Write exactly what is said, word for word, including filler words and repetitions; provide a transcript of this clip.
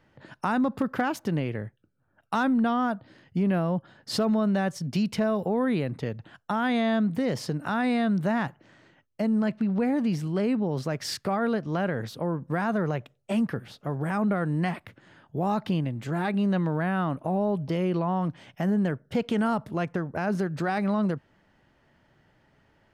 I'm a procrastinator. I'm not, you know, someone that's detail oriented. I am this and I am that. And like we wear these labels like scarlet letters, or rather like anchors around our neck, walking and dragging them around all day long. And then they're picking up like they're, as they're dragging along, they're